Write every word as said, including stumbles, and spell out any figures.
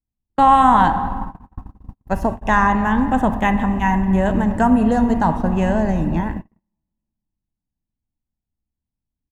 ก็ประสบการณ์มั้งประสบการณ์ทำงานเยอะมันก็มีเรื่องไปตอบเขาเยอะอะไรอย่างเงี้ย